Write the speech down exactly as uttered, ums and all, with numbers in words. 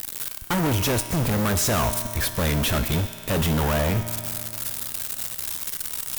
"I was just thinking of myself," explained Chunky, edging away.